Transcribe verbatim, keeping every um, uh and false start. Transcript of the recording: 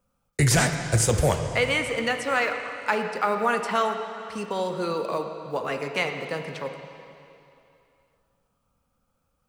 Exactly. That's the point. It is, and that's what I I, I want to tell people who, oh, well, like, again, the gun control